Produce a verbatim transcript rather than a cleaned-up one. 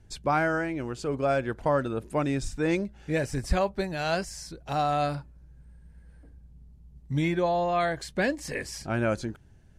inspiring, and we're so glad you're part of the funniest thing. Yes, it's helping us uh, meet all our expenses. I know. It's incredible.